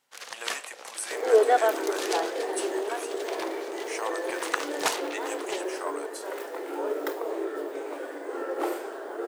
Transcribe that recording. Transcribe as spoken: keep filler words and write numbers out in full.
Il avait épousé Charlotte Catherine et Gabrielle Charlotte.